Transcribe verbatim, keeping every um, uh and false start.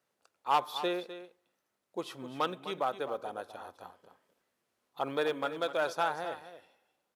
आपसे कुछ मन की बातें बताना चाहता हूं। और मेरे मन में तो ऐसा है